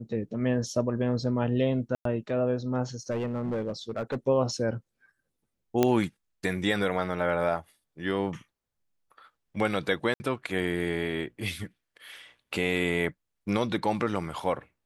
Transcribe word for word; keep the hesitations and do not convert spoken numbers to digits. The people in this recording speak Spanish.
Este, también está volviéndose más lenta y cada vez más se está llenando de basura. ¿Qué puedo hacer? Uy, te entiendo, hermano, la verdad. Yo, bueno, te cuento que, que no te compres lo mejor.